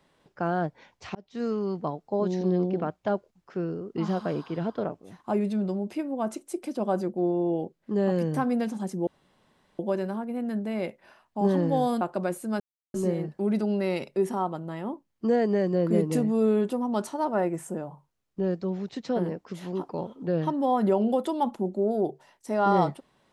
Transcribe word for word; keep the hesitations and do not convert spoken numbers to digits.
그러니까 자주 먹어주는 게 오, 맞다고 그 의사가 얘기를 아, 하더라고요. 아, 요즘 너무 피부가 칙칙해져가지고, 아, 네, 비타민을 더 다시 먹, 먹어야 되나 하긴 했는데, 어, 네, 한번 아까 말씀하신 네, 우리 동네 의사 맞나요? 네, 네, 네, 그 네, 네. 유튜브를 좀 한번 찾아봐야겠어요. 네, 너무 네. 추천해요. 그분 하, 거. 네, 한번 연거 좀만 보고, 제가 네,